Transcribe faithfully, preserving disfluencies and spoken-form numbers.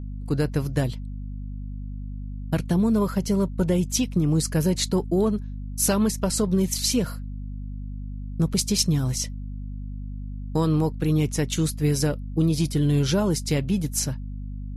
куда-то вдаль. Артамонова хотела подойти к нему и сказать, что он самый способный из всех, но постеснялась. Он мог принять сочувствие за унизительную жалость и обидеться.